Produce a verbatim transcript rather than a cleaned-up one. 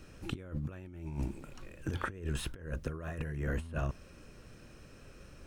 you're blaming the creative spirit, the writer, yourself.